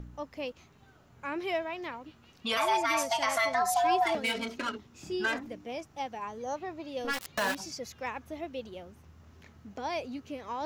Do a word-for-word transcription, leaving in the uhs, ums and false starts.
Okay, I'm here right now. Yes, I was doing a shout out to Latrice. She is the best ever. I love her videos. You should subscribe to her videos. But you can also